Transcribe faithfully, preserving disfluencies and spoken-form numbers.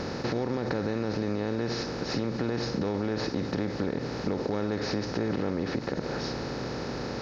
Forma cadenas lineales simples, dobles y triple, lo cual existe ramificadas.